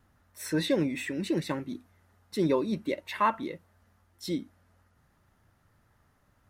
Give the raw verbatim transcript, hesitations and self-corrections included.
雌性与雄性相比，仅有一点差别，即